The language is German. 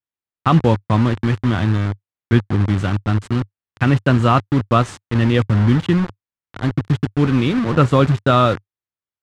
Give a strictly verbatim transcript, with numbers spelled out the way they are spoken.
Hamburg komme, ich möchte mir eine Wildblumenwiese anpflanzen, kann ich dann Saatgut, was in der Nähe von München angezüchtet wurde, nehmen oder sollte ich da